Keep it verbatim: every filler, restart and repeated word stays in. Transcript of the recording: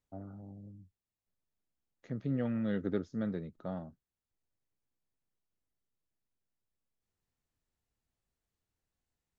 아, 캠핑용을 그대로 쓰면 되니까.